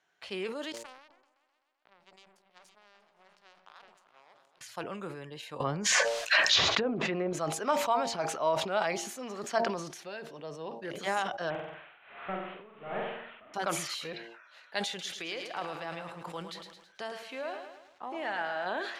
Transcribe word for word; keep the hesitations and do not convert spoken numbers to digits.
Okay, würde ich sagen. Das ist voll ungewöhnlich für uns. Stimmt, wir nehmen sonst immer vormittags auf, ne? Eigentlich ist unsere Zeit immer so zwölf oder so. Jetzt ja. ist äh, zwanzig Uhr gleich. Ganz spät. Ganz schön spät, aber wir haben ja auch einen Grund dafür. Auch. Ja.